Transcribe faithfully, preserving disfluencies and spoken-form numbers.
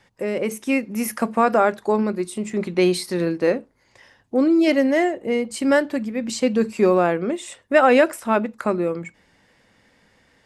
E, eski diz kapağı da artık olmadığı için çünkü değiştirildi. Onun yerine e, çimento gibi bir şey döküyorlarmış ve ayak sabit kalıyormuş.